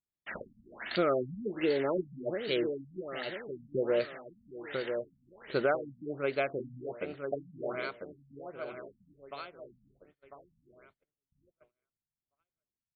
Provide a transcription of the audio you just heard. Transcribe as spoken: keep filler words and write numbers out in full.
So you know, okay, to the to the to that things like that, more things like that more happen.